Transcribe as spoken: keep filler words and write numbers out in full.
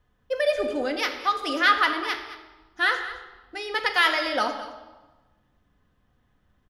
นี่ไม่ได้ถูกๆนะเนี่ยห้องสี่ห้าพันนะเนี่ยฮะไม่มีมาตรการอะไรเลยเหรอ